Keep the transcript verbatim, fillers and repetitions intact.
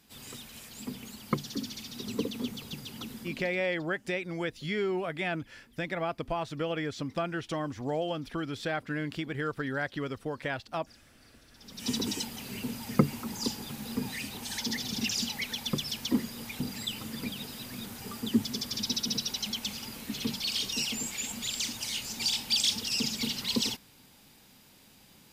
E K A, Rick Dayton with you. Again, thinking about the possibility of some thunderstorms rolling through this afternoon. Keep it here for your AccuWeather forecast up.